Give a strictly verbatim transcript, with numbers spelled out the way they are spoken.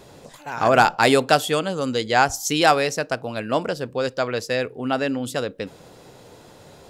Claro. Ahora, hay ocasiones donde ya sí a veces hasta con el nombre se puede establecer una denuncia de